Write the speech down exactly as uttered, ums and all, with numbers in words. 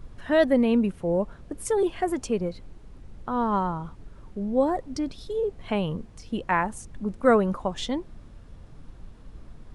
Heard the name before, but still he hesitated. Ah, what did he paint? He asked with growing caution.